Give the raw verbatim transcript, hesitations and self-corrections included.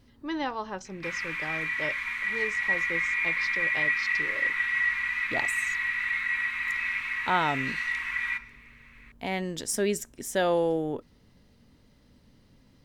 I mean, they all have some disregard, but his has this extra edge to it. Yes. Um, and so he's, so